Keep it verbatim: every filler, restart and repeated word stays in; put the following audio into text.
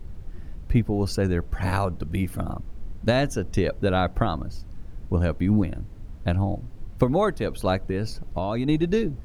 people will say they're proud to be from. That's a tip that I promise will help you win at home. For more tips like this, all you need to do